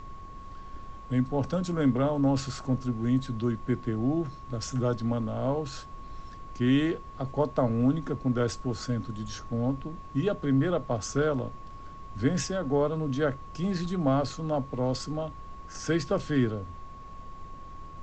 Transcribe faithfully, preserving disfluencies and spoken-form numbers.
É importante lembrar aos nossos contribuintes do I P T U da cidade de Manaus que a cota única com dez por cento de desconto e a primeira parcela vence agora no dia quinze de março, na próxima sexta-feira.